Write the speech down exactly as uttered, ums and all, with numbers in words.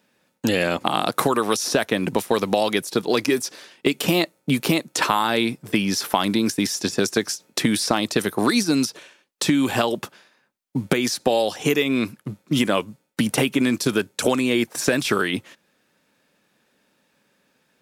Yeah, uh, a quarter of a second before the ball gets to the, like it's it can't you can't tie these findings, these statistics to scientific reasons to help baseball hitting, you know, be taken into the twenty-eighth century.